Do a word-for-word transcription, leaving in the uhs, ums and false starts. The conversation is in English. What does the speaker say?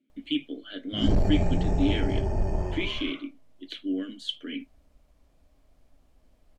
and people had long frequented the area, appreciating its warm spring.